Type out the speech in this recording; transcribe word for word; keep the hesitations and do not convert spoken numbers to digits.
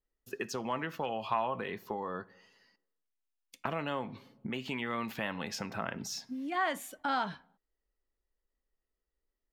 It's a wonderful holiday for, I don't know, making your own family sometimes. Yes. Uh,